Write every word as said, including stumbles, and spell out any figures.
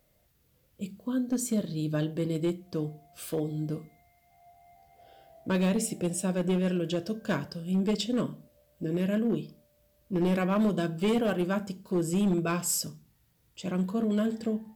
E quando si arriva al benedetto fondo, magari si pensava di averlo già toccato, e invece no, non era lui. Non eravamo davvero arrivati così in basso. C'era ancora un altro